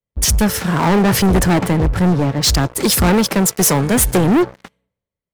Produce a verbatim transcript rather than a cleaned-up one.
Der Frauen, da findet heute eine Premiere statt. Ich freue mich ganz besonders, denn